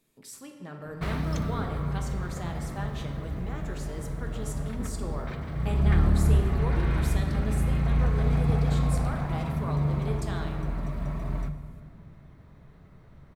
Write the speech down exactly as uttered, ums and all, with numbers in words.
Sleep Number number one in customer satisfaction with mattresses purchased in-store. And now save forty percent on the Sleep Number limited edition smart bed for a limited time.